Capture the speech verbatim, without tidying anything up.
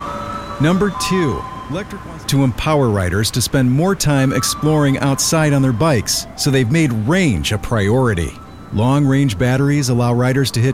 Number two, Lectric wants to empower riders to spend more time exploring outside on their bikes, so they've made range a priority. Long-range batteries allow riders to hit